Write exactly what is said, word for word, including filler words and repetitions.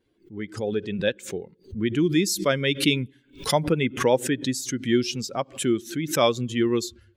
We call it in that form. We do this by making company profit distributions up to three thousand euros